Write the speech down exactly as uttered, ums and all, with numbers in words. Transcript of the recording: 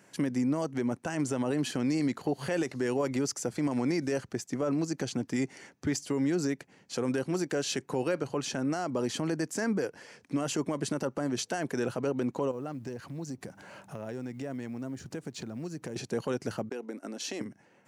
מדינות ב-מאתיים זמרים שונים יקחו חלק באירוע גיוס כספים המוני דרך פסטיבל מוזיקה שנתי Peace Through Music, שלום דרך מוזיקה, שקורה בכל שנה בראשון לדצמבר. תנועה שהוקמה בשנת אלפיים ושתיים כדי לחבר בין כל העולם דרך מוזיקה. הרעיון הגיע מאמונה משותפת של המוזיקה, יש את היכולת לחבר בין אנשים.